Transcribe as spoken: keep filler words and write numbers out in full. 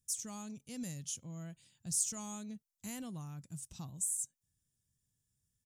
strong image or a strong analog of pulse.